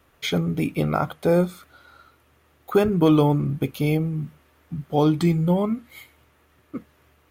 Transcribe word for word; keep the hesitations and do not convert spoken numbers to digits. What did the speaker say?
The inactive Quinbolone became Boldinon.